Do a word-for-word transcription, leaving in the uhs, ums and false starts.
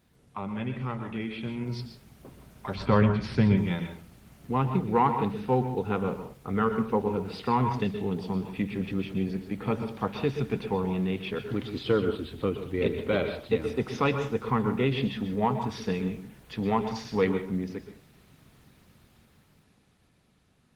Uh, many congregations are starting to sing again. Well, I think rock and folk will have a, American folk will have the strongest influence on the future of Jewish music because it's participatory in nature. Which the service is supposed to be at its best. It, it excites the congregation to want to sing, to want to sway with the music.